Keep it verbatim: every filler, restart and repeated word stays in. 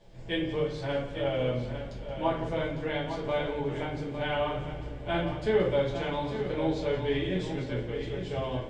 inputs have um, microphone preamps available with phantom power, and two of those channels can also be instrument inputs, which are